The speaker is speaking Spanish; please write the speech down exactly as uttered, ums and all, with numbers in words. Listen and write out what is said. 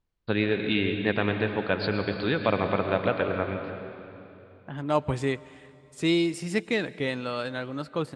salir y netamente enfocarse en lo que estudia para no perder la plata, realmente. Ajá, no, pues sí. Sí, sí sé que, que en, lo- en algunos call